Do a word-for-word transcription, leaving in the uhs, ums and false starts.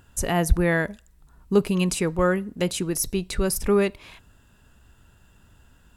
as we're looking into your word, that you would speak to us through it.